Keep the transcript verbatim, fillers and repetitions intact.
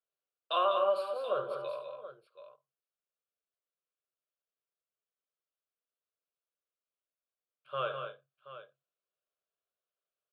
ああ、そうなんですか。はい。